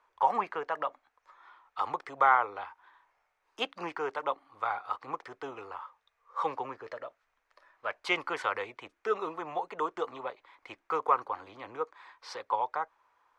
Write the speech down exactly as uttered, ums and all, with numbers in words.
có nguy cơ tác động. Ở mức thứ ba là ít nguy cơ tác động và ở cái mức thứ tư là không có nguy cơ tác động. Và trên cơ sở đấy thì tương ứng với mỗi cái đối tượng như vậy thì cơ quan quản lý nhà nước sẽ có các